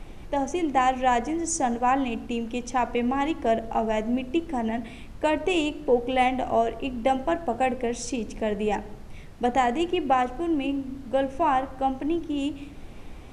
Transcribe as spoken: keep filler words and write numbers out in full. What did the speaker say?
तहसीलदार राजेंद्र सनवाल ने टीम के छापेमारी कर अवैध मिट्टी खनन करते एक पोकलैंड और एक डंपर पकड़कर सीज कर दिया। बता दें कि बाजपुर में गल्फार कंपनी की